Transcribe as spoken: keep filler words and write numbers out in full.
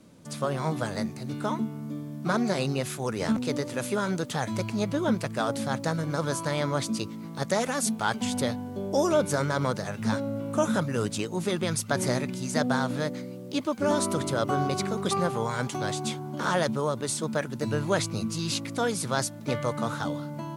Twoją walentynką? Mam na imię Furia. Kiedy trafiłam do czartek, nie byłem taka otwarta na nowe znajomości. A teraz patrzcie, urodzona modelka. Kocham ludzi, uwielbiam spacerki, zabawy i po prostu chciałabym mieć kogoś na wyłączność. Ale byłoby super, gdyby właśnie dziś ktoś z was mnie pokochał.